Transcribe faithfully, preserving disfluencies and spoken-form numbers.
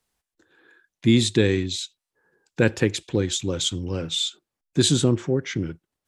These days, that takes place less and less. This is unfortunate